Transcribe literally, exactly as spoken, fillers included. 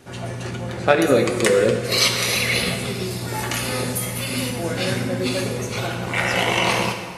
How do you like Florida? Florida, everybody is